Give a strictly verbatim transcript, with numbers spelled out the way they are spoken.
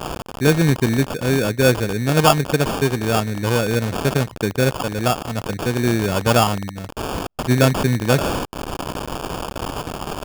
لجنة اللي اي اجازة، لان انا بعمل كده في شغلي يعني اللي هي ايه، انا مش فاكر انا كنت قلت لك ولا لا، انا كان شغلي عبارة عن فريلانسنج بس،